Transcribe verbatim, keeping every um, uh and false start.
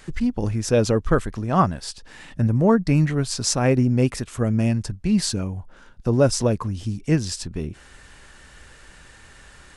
The people, he says, are perfectly honest, and the more dangerous society makes it for a man to be so, the less likely he is to be.